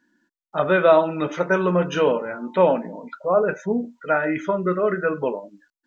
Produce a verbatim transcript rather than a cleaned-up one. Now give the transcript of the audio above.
Aveva un fratello maggiore, Antonio, il quale fu tra i fondatori del Bologna.